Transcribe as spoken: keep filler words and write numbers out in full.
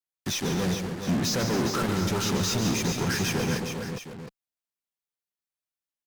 学位与赛博鲁克研究所心理学博士学位。